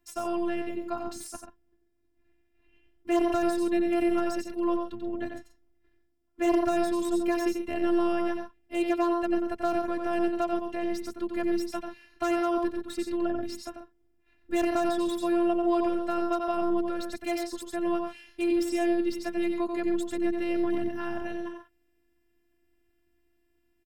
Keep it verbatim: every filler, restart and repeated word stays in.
olleiden kanssa. Vertaisuuden erilaiset ulottuvuudet. Vertaisuus on käsitteenä laaja, eikä välttämättä tarkoita aina tavoitteellista tukemista tai autetuksi tulemista. Vertaisuus voi olla muodoltaan vapaamuotoista keskustelua ihmisiä yhdistävien kokemusten ja teemojen äärellä.